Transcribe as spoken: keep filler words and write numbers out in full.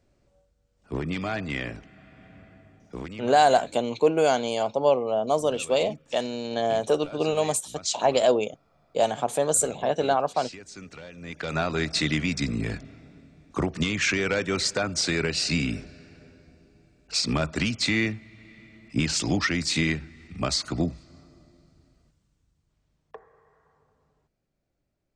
Внимание! لا لا كان كله يعني يعتبر نظري شوية، كان آه، تقدر تقول ان هو ما استفدتش حاجة قوي يعني يعني حرفيا بس الحاجات اللي انا اعرفها عن Все центральные каналы телевидения, крупнейшие радиостанции России. Смотрите и слушайте Москву.